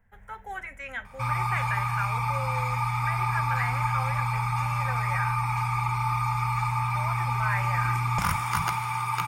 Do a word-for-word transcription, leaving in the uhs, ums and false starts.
ก็กูจริงๆอ่ะกูไม่ได้ใส่ใจเขากูไม่ได้ทำอะไรให้เขาอย่างเต็มที่เลยอ่ะเพราะว่าถึงไปอ่ะ